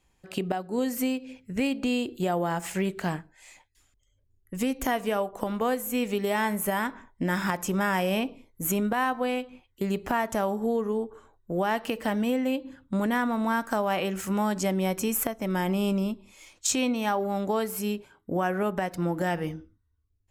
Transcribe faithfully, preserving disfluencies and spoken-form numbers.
kibaguzi dhidi ya Waafrika. Vita vya ukombozi vilianza na hatimaye Zimbabwe ilipata uhuru wake kamili mnamo mwaka wa elfu moja mia tisa themanini chini ya uongozi wa Robert Mugabe.